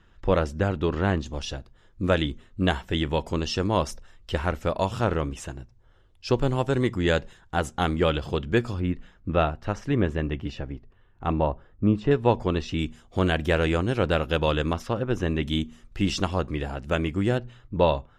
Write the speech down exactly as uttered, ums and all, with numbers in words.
پر از درد و رنج باشد، ولی نحوه واکنش ماست که حرف آخر را می‌زند. شوپنهاور میگوید از امیال خود بکاهید و تسلیم زندگی شوید، اما نیچه واکنشی هنرگرایانه را در قبال مصائب زندگی پیشنهاد می‌دهد و میگوید با